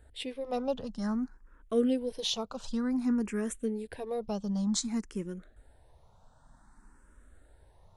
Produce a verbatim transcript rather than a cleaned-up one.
She remembered again, only with the shock of hearing him address the newcomer by the name she had given.